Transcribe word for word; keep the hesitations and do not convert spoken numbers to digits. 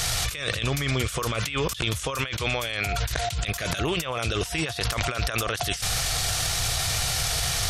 que en un mismo informativo se informe cómo en, en Cataluña o en Andalucía se están planteando restricciones